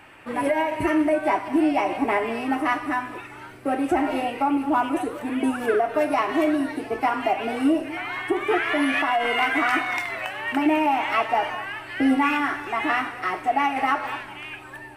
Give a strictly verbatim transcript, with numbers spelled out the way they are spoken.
ปีแรกท่านได้จัดยิ่งใหญ่ขนาดนี้นะคะทางตัวดิฉันเองก็มีความรู้สึกยินดีแล้วก็อยากให้มีกิจกรรมแบบนี้ทุกๆปีไปนะคะไม่แน่อาจจะปีหน้านะคะอาจจะได้รับ